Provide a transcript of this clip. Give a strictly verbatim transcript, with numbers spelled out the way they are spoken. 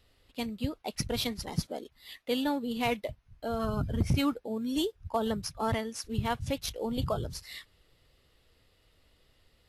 we can give expressions as well. Till now we had uh, received only columns, or else we have fetched only columns.